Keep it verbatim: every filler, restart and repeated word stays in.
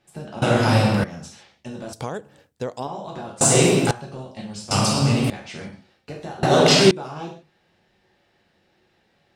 than other high-end brands. And the best part, they're all about safe, ethical, and responsible manufacturing. Get that luxury vibe